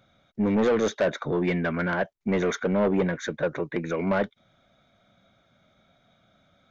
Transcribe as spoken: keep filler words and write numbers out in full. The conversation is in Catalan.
Només els estats que ho havien demanat, més els que no havien acceptat el text al maig,